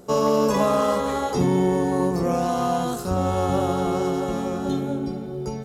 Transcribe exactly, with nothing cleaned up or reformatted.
וברכה.